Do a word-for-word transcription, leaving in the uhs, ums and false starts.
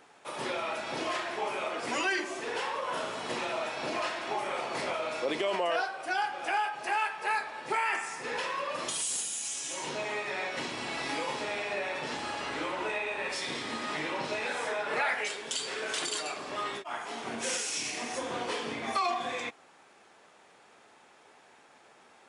Release. Let it go, Mark. Tuck, tuck, tuck, tuck, tuck. Press.